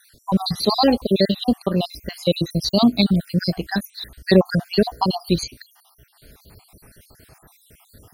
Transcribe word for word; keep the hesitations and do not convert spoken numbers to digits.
Comenzó el colegio por la especialización en matemáticas, pero cambió a la física.